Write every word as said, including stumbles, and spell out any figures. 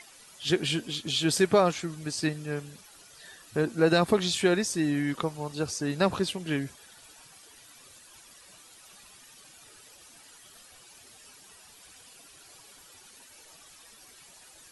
Je, je, je sais pas, hein, je, mais c'est une. Euh, la dernière fois que j'y suis allé, c'est comment dire, c'est une impression que j'ai eue.